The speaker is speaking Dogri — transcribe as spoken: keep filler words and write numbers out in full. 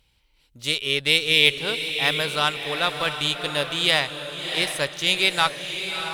जे एह्दे हेठ अमेज़ान कोला बड्डी इक नदी ऐ, एह् सच्चें गै नक्क